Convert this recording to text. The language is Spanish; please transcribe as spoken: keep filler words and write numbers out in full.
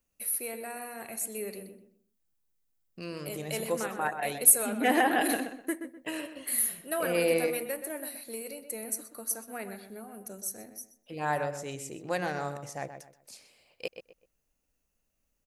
Fiel a Slytherin. Mm, Él, tiene él sus es cosas malo, e- ahí. eso va con el mal. No, bueno, porque también Eh, dentro de los Slytherin tienen sus cosas buenas, ¿no? Entonces, claro, sí, sí. Bueno, no, exacto.